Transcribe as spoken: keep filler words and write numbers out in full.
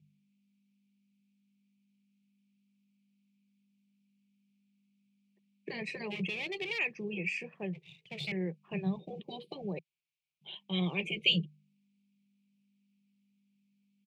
是的是的，我觉得那个蜡烛也是很就是很能烘托氛围。嗯，而且自己